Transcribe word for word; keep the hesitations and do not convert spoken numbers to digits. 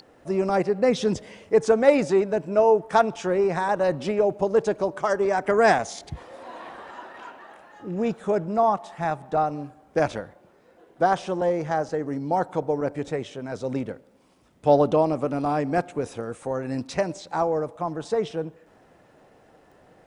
the United Nations. It's amazing that no country had a geopolitical cardiac arrest. We could not have done better. Bachelet has a remarkable reputation as a leader. Paula Donovan and I met with her for an intense hour of conversation